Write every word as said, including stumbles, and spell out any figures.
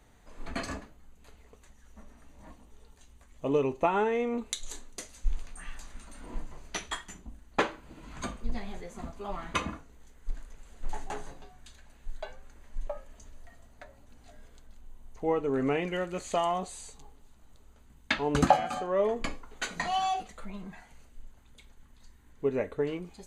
A little thyme. You're gonna have this on the floor. Pour the remainder of the sauce on the casserole. With the cream. What is that, cream? Just